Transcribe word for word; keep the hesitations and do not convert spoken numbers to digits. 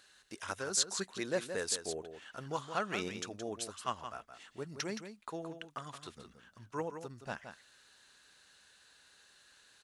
The others quickly left their sport and were hurrying towards the harbour when Drake called after them and brought them back.